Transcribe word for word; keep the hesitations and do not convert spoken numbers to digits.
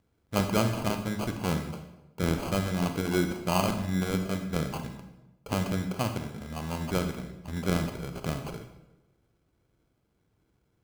have done something to claim that is such not that it is five years of judgment, content confidence among judgment, unjust,